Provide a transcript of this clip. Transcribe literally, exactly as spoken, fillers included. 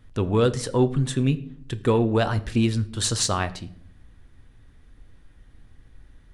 The world is open to me to go where I please into society.